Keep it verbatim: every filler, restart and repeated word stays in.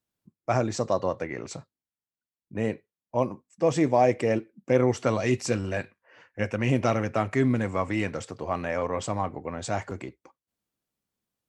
vähän yli sata tuhatta kilsaa, niin on tosi vaikea perustella itselleen, että mihin tarvitaan kymmenen viisitoista tuhatta euroa samankokoinen sähkökippa.